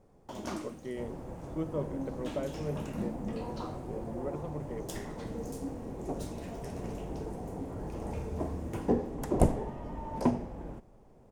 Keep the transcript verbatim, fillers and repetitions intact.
Porque justo que te preguntaba eso del, del, del universo, porque